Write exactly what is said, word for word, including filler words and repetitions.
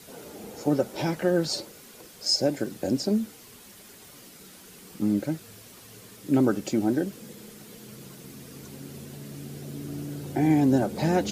For the Packers, Cedric Benson. Okay. Number to two hundred. And then a patch